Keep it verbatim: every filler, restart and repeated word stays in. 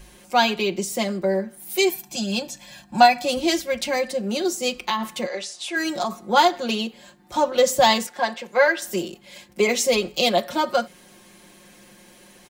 Friday, December fifteenth, marking his return to music after a string of widely publicized controversy. They're saying in a club of